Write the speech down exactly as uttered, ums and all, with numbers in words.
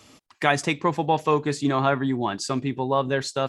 Guys, take Pro Football Focus, you know, however you want. Some people love their stuff.